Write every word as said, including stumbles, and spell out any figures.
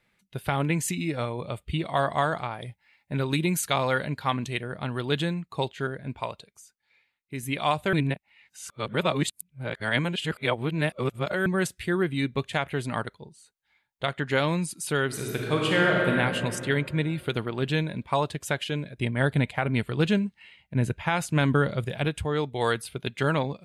the founding C E O of P R R I, and a leading scholar and commentator on religion, culture, and politics. He's the author of numerous peer-reviewed book chapters and articles. Doctor Jones serves as the co-chair of the National Steering Committee for the Religion and Politics section at the American Academy of Religion and is a past member of the editorial boards for the Journal